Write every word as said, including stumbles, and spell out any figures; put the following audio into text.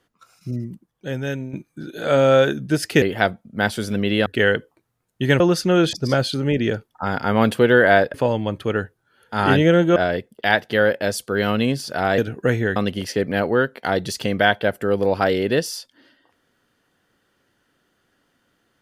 And then uh, this kid. I have Masters in the Media. Garrett. You're going to listen to this, the Masters of the Media. Uh, I'm on Twitter at... Follow him on Twitter. Uh, and you're going to go... Uh, at Garrett S. Briones. I, right here. On the Geekscape Network. I just came back after a little hiatus.